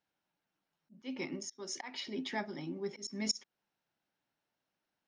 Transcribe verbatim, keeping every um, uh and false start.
Dickens was actually travelling with his mistress.